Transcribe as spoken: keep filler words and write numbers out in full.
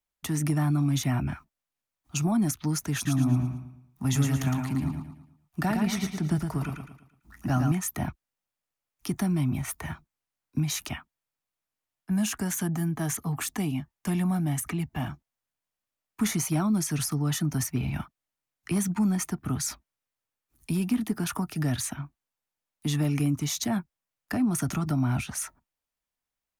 Čius gyvenama žemė. Žmonės plūsta iš namų, važiuoja traukiniu. Gali išlikti bet kur. Gal mieste, kitame mieste, miške. Miškas sodintas aukštai, tolimame sklype. Pušys jaunos ir suluošintos vėjo. Jis būna stiprus. Jie girdi kažkokį garsą. Žvelgiant iš čia, kaimas atrodo mažas.